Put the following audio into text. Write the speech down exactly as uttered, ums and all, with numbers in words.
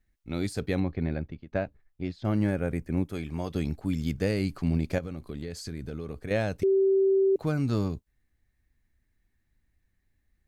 Noi sappiamo che nell'antichità il sogno era ritenuto il modo in cui gli dei comunicavano con gli esseri da loro creati. Quando